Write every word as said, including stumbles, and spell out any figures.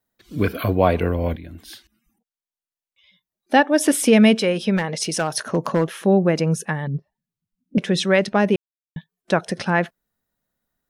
with a wider audience. That was the C M A J Humanities article called For Weddings And. It was read by the Doctor Clive